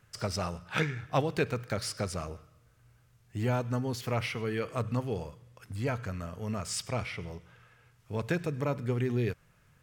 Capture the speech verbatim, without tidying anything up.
сказал, а вот этот как сказал. Я одному спрашиваю, одного диакона у нас спрашивал, вот этот брат говорил и это.